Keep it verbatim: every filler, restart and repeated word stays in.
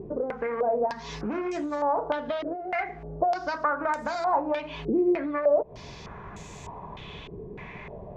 Просила я віно та дерев, коса поглядає віно.